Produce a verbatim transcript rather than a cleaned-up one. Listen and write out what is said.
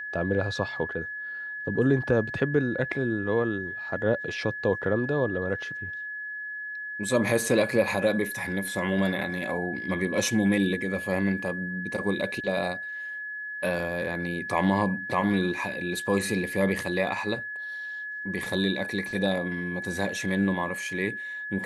تعملها صح وكده. طب قول لي، انت بتحب الاكل اللي هو الحراق الشطه والكلام ده ولا مالكش فيه؟ بص انا بحس الاكل الحراق بيفتح النفس عموما يعني، او ما بيبقاش ممل كده، فاهم؟ انت بتاكل اكله آه يعني طعمها طعم الح- السبايسي اللي فيها بيخليها احلى، بيخلي الاكل كده ما تزهقش منه، معرفش ليه.